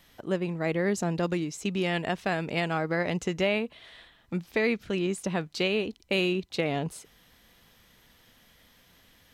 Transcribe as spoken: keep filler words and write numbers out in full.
Living Writers on W C B N F M Ann Arbor. And today I'm very pleased to have J A. Jance.